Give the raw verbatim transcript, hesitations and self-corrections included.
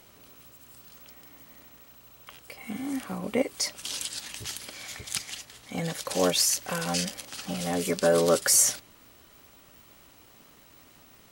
Okay, hold it. And of course, um, you know, your bow looks